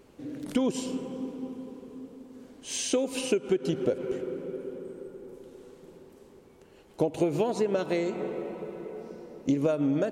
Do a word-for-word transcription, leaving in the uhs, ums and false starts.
Tous, sauf ce petit peuple. Contre vents et marées, il va maintenir